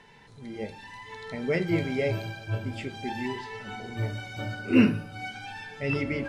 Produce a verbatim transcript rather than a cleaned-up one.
react. And when they react, it should produce ammonia. And if it